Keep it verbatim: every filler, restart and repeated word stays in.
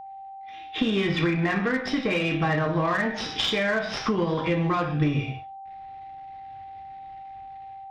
He is remembered today by the Lawrence Sheriff School in Rugby.